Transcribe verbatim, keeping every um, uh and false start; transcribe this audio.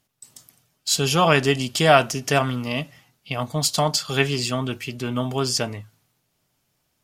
Ce genre est délicat à déterminer et en constante révision depuis de nombreuses années.